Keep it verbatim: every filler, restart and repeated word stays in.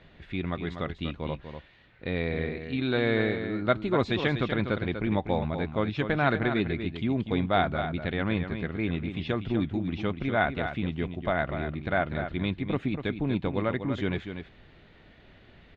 firma questo articolo. Eh, il, l'articolo seicentotrentatré, primo comma del Codice Penale prevede che chiunque invada arbitrariamente terreni, edifici altrui, pubblici o privati, al fine di occuparli o di trarne altrimenti profitto, è punito con la reclusione